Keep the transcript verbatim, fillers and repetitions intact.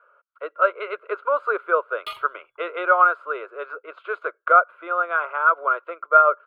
It, like, it, it's mostly a feel thing for me. It, it honestly is. It's, it's just a gut feeling I have when I think about